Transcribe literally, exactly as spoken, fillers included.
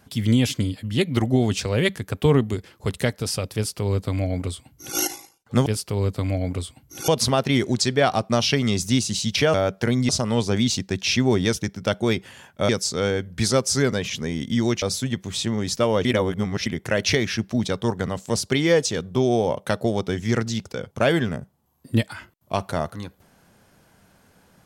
внешний объект другого человека, который бы хоть как-то соответствовал этому образу. Ну, соответствовал этому образу. Вот смотри, у тебя отношения здесь и сейчас, трендец, оно зависит от чего. Если ты такой э, безоценочный и очень, судя по всему, из того, мы учили, кратчайший путь от органов восприятия до какого-то вердикта, правильно? Нет. А как? Нет.